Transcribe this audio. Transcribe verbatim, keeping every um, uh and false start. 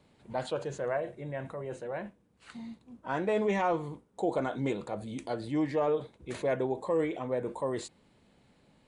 That's what you say, right? Indian curry, you say, right? Mm-hmm. And then we have coconut milk, as usual. If we are doing curry and we are doing curry,